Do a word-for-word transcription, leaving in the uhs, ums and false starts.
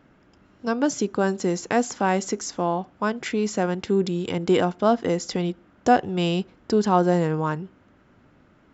Number sequence IS S five six four one three seven two D and Date of birth IS twenty Third May two thousand and one